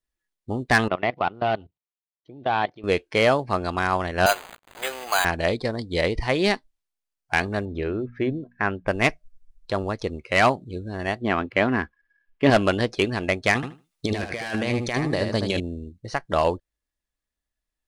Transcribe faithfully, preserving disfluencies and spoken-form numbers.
Muốn tăng độ nét của ảnh lên, chúng ta chỉ việc kéo phần Cà Mau này lên. Nhưng mà để cho nó dễ thấy á, bạn nên giữ phím Alternate trong quá trình kéo. Giữ Alternate nha, bạn kéo nè. Cái hình mình sẽ chuyển thành đen trắng. Nhưng mà đen trắng để người ta nhìn cái sắc độ.